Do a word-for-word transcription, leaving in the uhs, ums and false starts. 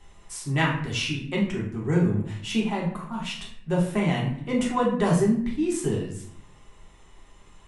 Snapped as she entered the room, she had crushed the fan into a dozen pieces.